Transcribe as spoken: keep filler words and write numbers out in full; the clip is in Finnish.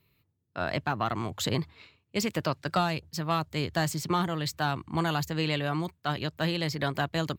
epävarmuuksiin. Ja sitten totta kai se vaatii, tai siis mahdollistaa monenlaista viljelyä, mutta jotta hiilensidonta ja pelto